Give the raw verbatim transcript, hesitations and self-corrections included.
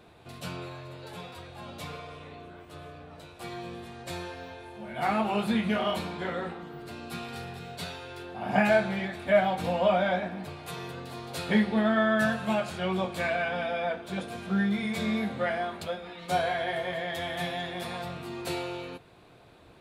When I was a younger, I had me a cowboy. He weren't much to look at, just a free rambling man.